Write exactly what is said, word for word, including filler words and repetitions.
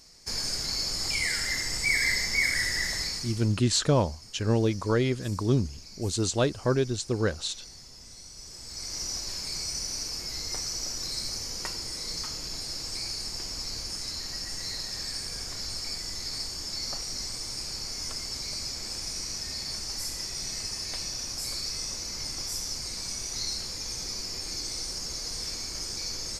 Even Giscard, generally grave and gloomy, was as light-hearted as the rest.